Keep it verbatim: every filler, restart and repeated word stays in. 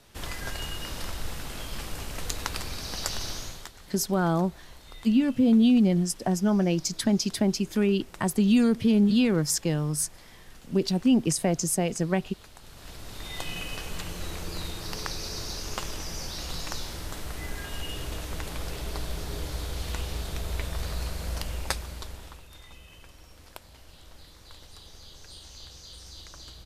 As well, the European Union has, has nominated twenty twenty-three as the European Year of Skills, which I think is fair to say it's a recognition.